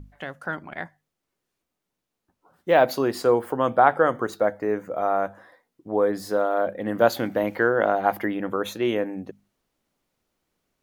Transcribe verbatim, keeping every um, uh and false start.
of current wear? Yeah, absolutely. So from a background perspective, uh, was uh, an investment banker uh, after university, and